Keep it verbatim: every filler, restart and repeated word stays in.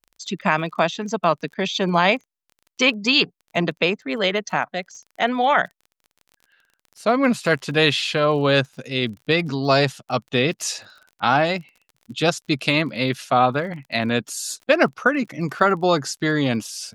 to common questions about the Christian life, dig deep into faith-related topics, and more. So I'm going to start today's show with a big life update. I just became a father, and it's been a pretty incredible experience